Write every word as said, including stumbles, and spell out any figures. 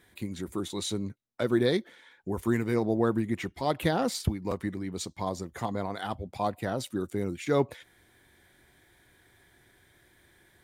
Kings Your First Listen every day. We're free and available wherever you get your podcasts. We'd love for you to leave us a positive comment on Apple Podcasts if you're a fan of the show.